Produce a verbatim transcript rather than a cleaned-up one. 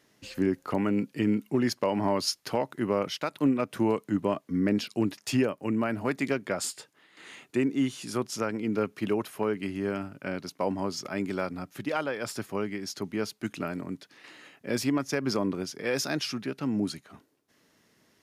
Willkommen in Ulis Baumhaus, Talk über Stadt und Natur, über Mensch und Tier. Und mein heutiger Gast, den ich sozusagen in der Pilotfolge hier äh, des Baumhauses eingeladen habe, für die allererste Folge, ist Tobias Bücklein. Und er ist jemand sehr Besonderes. Er ist ein studierter Musiker.